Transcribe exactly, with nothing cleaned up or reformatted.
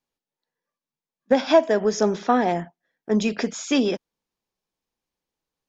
The heather was on fire, and you could see